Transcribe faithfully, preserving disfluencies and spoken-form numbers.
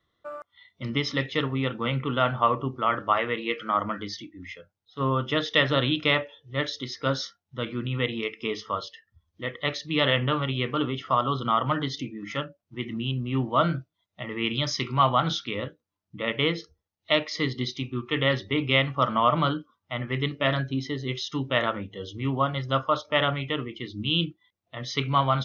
In this lecture, we are going to learn how to plot bivariate normal distribution. So just as a recap, let's discuss the univariate case first. Let x be a random variable which follows normal distribution with mean mu one and variance sigma one square. That is, x is distributed as big N for normal, and within parentheses its two parameters. mu one is the first parameter, which is mean, and sigma one